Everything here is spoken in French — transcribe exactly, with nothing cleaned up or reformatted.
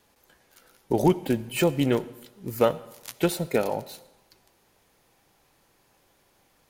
Route d'Urbino, vingt, deux cent quarante